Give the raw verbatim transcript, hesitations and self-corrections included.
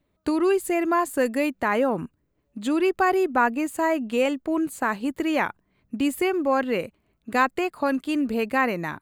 ᱛᱩᱨᱩᱭ ᱥᱮᱨᱢᱟ ᱥᱟᱹᱜᱟᱹᱭ ᱛᱟᱭᱚᱢ, ᱡᱩᱨᱤᱼᱯᱟᱹᱨᱤ ᱵᱟᱜᱮᱥᱟᱭ ᱜᱮᱞ ᱯᱩᱱ ᱥᱟᱹᱦᱤᱛ ᱨᱮᱭᱟᱜ ᱰᱤᱥᱮᱢᱵᱚᱨ ᱨᱮ ᱜᱟᱛᱮ ᱠᱷᱚᱱ ᱠᱤᱱ ᱵᱷᱮᱜᱟᱨ ᱮᱱᱟ ᱾